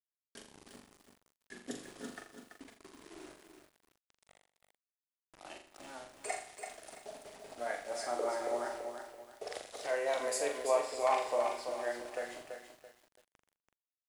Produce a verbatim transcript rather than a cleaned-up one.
Right, that's not going anywhere. Sorry, yeah, my safe block is on, so I'm here in protection.